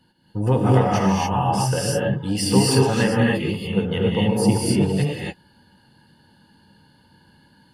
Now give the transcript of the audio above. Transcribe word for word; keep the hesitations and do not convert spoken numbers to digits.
V čase jsou řezané buňky plněny pomocí útek.